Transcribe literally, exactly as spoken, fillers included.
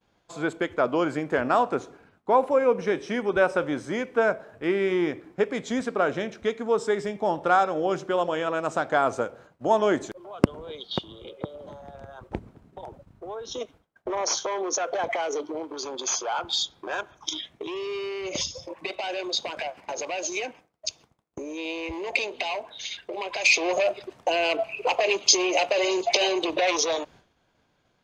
nossos espectadores e internautas qual foi o objetivo dessa visita e repetisse para a gente o que, que vocês encontraram hoje pela manhã lá nessa casa. Boa noite. Boa noite. É... Bom, hoje nós fomos até a casa de um dos indiciados, né? E deparamos com a casa vazia e no quintal uma cachorra ah, aparentando dez anos